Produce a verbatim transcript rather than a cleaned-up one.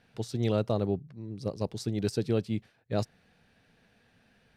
poslední léta nebo za, za poslední desetiletí. Já